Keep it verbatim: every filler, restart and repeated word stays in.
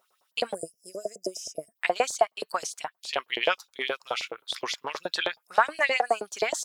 И мы, его ведущие, Олеся и Костя. Всем привет, привет наши слушатели. Можно ли? Вам, наверное, интересно,